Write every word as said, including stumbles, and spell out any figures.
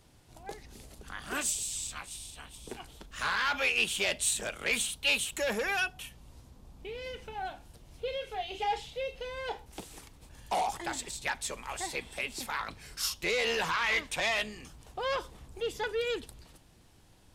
Habe ich jetzt richtig gehört? Hilfe! Hilfe, ich ersticke! Och, das ist ja zum Aus dem Pelz fahren. Stillhalten! Och, nicht so wild!